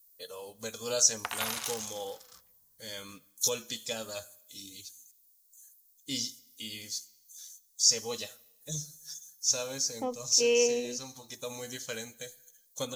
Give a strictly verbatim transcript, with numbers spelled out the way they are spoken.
pero verduras en plan como um, col picada y, y, y cebolla, ¿sabes? Entonces okay. Sí, es un poquito muy diferente. Cuando